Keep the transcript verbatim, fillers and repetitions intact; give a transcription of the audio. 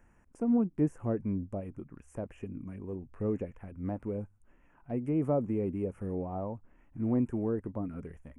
Somewhat disheartened by the reception my little project had met with, I gave up the idea for a while and went to work upon other things.